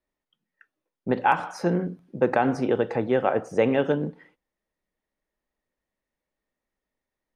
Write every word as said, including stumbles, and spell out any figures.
Mit achtzehn begann sie ihre Karriere als Sängerin.